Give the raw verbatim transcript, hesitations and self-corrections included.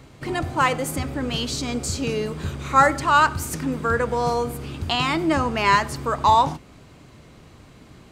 You can apply this information to hardtops, convertibles, and nomads for all